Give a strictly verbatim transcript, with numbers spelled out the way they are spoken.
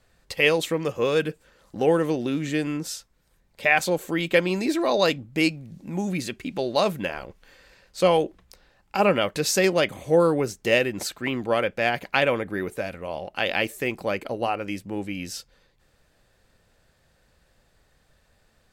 Tales from the Hood, Lord of Illusions, Castle Freak. I mean, these are all, like, big movies that people love now. So, I don't know. To say, like, horror was dead and Scream brought it back, I don't agree with that at all. I, I think, like, a lot of these movies...